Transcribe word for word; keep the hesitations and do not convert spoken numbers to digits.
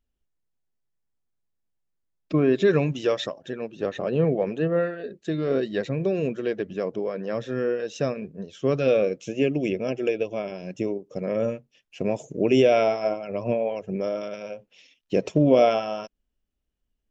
对，这种比较少，这种比较少，因为我们这边儿这个野生动物之类的比较多。你要是像你说的直接露营啊之类的话，就可能什么狐狸啊，然后什么野兔啊。